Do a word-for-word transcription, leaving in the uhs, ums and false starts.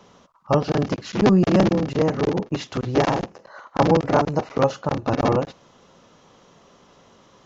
Els antics lluïen un gerro historiat amb un ram de flors camperoles.